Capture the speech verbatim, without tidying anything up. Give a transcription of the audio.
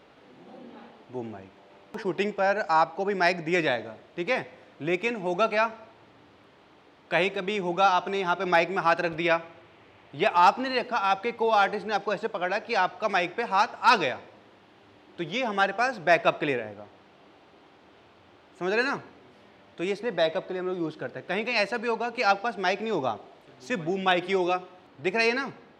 Boom mic. Shooting पर आपको भी माइक दिया जाएगा, ठीक है, लेकिन होगा क्या, कहीं कभी होगा आपने यहाँ पे माइक में हाथ रख दिया, या आपने देखा आपके को आर्टिस्ट ने आपको ऐसे पकड़ा कि आपका माइक पे हाथ आ गया, तो ये हमारे पास बैकअप के लिए रहेगा, समझ रहे ना। तो ये इसलिए बैकअप के लिए हम लोग यूज़ करते हैं। कहीं कहीं ऐसा भी होगा कि आपके पास माइक नहीं होगा, सिर्फ बूम माइक ही होगा, दिख रहा है ना,